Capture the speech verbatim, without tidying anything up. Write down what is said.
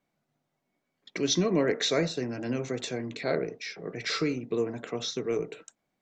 It was no more exciting than an overturned carriage or a tree blowing across the road.